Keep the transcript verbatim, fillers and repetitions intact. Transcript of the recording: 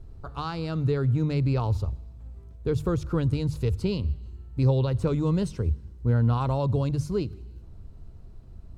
I am, there you may be also. There's First Corinthians fifteen. Behold, I tell you a mystery. We are not all going to sleep,